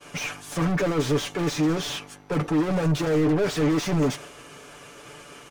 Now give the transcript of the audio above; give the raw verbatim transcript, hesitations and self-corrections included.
fan que les espècies, per poder menjar herba, segueixin les